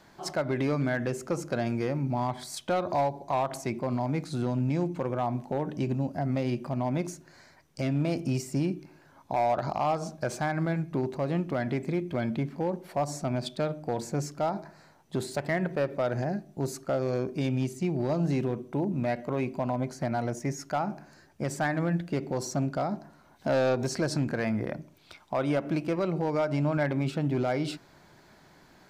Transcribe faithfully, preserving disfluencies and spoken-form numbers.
आज का वीडियो में डिस्कस करेंगे मास्टर ऑफ आर्ट्स इकोनॉमिक्स जो new program code IGNOU M A economics M A ई सी और आज assignment two thousand twenty three twenty four first semester courses का जो सेकेंड पेपर है उसका एम ई सी one zero two macro economics analysis का assignment के question का विश्लेषण करेंगे और ये एप्लीकेबल होगा जिन्होंने एडमिशन जुलाई